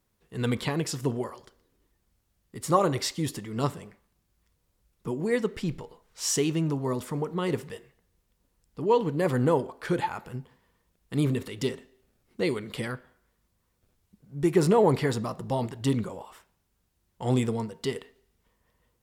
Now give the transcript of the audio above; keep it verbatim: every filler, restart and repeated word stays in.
in the mechanics of the world. It's not an excuse to do nothing. But we're the people saving the world from what might have been. The world would never know what could happen, and even if they did, they wouldn't care. Because no one cares about the bomb that didn't go off, only the one that did.